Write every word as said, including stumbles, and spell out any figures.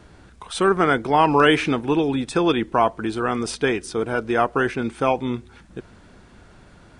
sort of an agglomeration of little utility properties around the state. So it had the operation in Felton.